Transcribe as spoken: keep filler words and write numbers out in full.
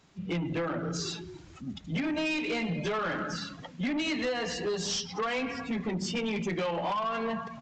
endurance. You need endurance. You need this, this strength to continue to go on